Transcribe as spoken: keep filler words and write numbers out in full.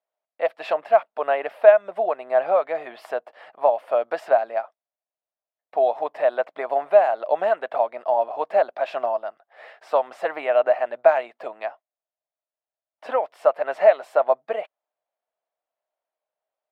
eftersom trapporna i det fem våningar höga huset var för besvärliga. På hotellet blev hon väl omhändertagen av hotellpersonalen som serverade henne bergtunga. Trots att hennes hälsa var bräck